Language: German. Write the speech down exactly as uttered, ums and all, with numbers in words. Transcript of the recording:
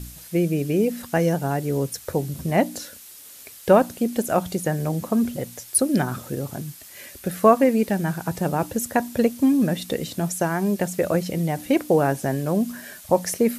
w w w punkt freie radios punkt net. Dort gibt es auch die Sendung komplett zum Nachhören. Bevor wir wieder nach Atahualpa blicken, möchte ich noch sagen, dass wir euch in der Februarsendung Roxley